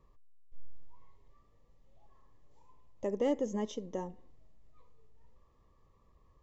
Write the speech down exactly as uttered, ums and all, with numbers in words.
Тогда это значит да.